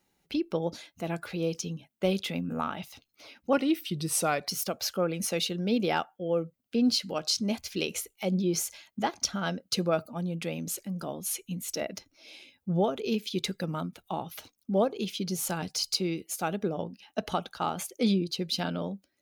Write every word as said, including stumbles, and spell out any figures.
people that are creating their dream life. What if you decide to stop scrolling social media or binge watch Netflix and use that time to work on your dreams and goals instead? What if you took a month off? What if you decide to start a blog, a podcast, a YouTube channel,